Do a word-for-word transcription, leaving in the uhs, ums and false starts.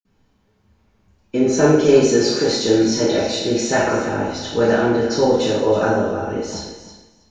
In some cases Christians had actually sacrificed, whether under torture or otherwise.